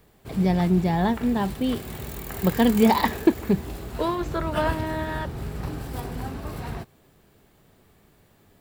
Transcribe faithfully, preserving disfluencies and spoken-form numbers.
jalan-jalan tapi bekerja. Oh, seru banget.